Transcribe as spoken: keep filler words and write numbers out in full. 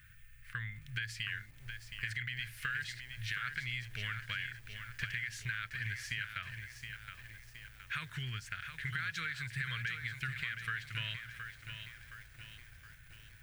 from this year. He's going to be the first Japanese-born player to take a snap in the C F L. How cool is that? Congratulations to him on making it through camp, first of all.